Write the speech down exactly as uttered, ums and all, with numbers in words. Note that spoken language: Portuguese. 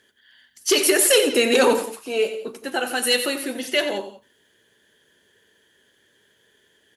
Tinha que ser assim, entendeu? Porque o que tentaram fazer foi um filme de terror.